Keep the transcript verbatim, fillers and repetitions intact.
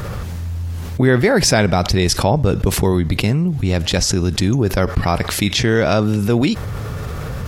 We are very excited about today's call, but before we begin, we have Jessie Ledoux with our product feature of the week.